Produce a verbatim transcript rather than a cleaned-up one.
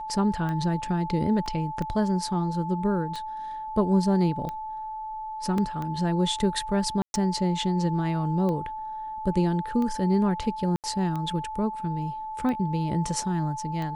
Sometimes I tried to imitate the pleasant songs of the birds, but was unable. Sometimes I wished to express my sensations in my own mode, but the uncouth and inarticulate sounds which broke from me frightened me into silence again.